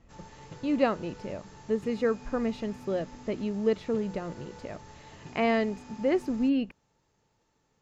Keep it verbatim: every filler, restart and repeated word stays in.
You don't need to. This is your permission slip that you literally don't need to. And this week,